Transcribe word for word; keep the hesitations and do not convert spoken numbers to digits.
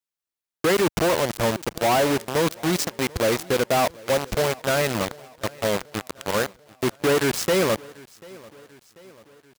Greater Portland's home supply was most recently placed at about one point nine months of homes for support, with Greater Salem